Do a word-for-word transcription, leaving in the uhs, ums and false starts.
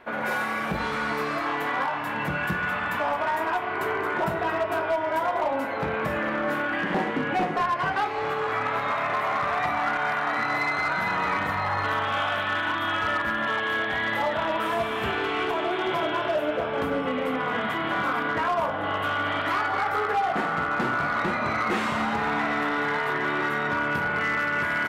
ต่อไปครับคนใดจะโกงนะครับผมเล่นตาแล้วครับต่อไปครับคนนี้ทุกคนน่าจะรู้จักกันดีในงานเจ้าครับครับทุกคน